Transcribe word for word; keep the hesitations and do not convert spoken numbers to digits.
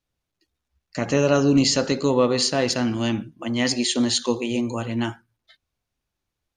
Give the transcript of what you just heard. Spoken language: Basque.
Katedradun izateko babesa izan nuen, baina ez gizonezko gehiengoarena.